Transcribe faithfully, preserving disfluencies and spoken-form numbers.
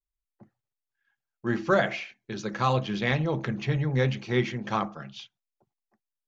Refresh is the college's annual continuing education conference.